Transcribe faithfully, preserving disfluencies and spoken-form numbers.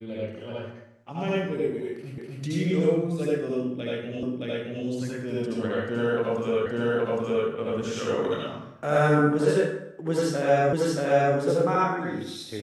like, like I'm not even, wait, wait, wait. Do you know who's like the like like almost like the director of the director of the of the show right now? Um, was it was it uh, was it uh, was it Matt Reeves?